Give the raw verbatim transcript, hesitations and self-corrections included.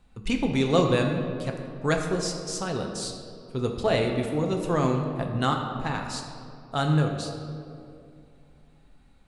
The people below them kept breathless silence, for the play before the throne had not passed unnoticed.